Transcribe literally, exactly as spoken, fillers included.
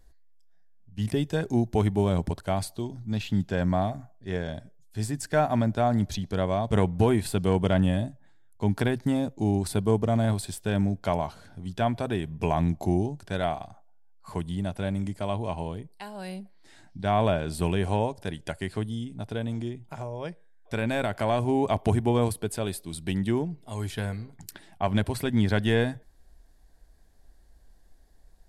Vítejte u pohybového podcastu. Dnešní téma je fyzická a mentální příprava pro boj v sebeobraně, konkrétně u sebeobranného systému Kalach. Vítám tady Blanku, která chodí na tréninky Kalahu. Ahoj. Ahoj. Dále Zoliho, který taky chodí na tréninky. Ahoj. Trenéra Kalahu a pohybového specialistu Zbindu. Ahoj všem. A v neposlední řadě